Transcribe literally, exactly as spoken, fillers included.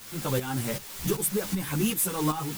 का बयान है जो उसने अपने हबीब सल्लल्लाहु